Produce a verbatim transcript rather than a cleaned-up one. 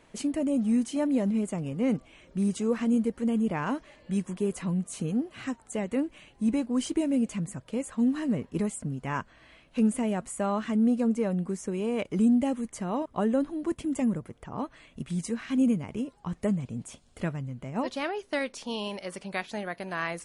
워싱턴의 뉴지엄 연회장에는 미주 한인들뿐 아니라 미국의 정치인, 학자 등 이백오십여 명이 참석해 성황을 이뤘습니다. 행사에 앞서 한미경제연구소의 린다 부처 언론 홍보팀장으로부터 이 미주 한인의 날이 어떤 날인지 들어봤는데요. So January thirteenth is a congressionally recognized